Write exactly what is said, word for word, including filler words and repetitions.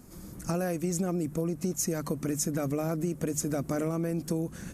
ale aj významní politici ako predseda vlády, predseda parlamentu,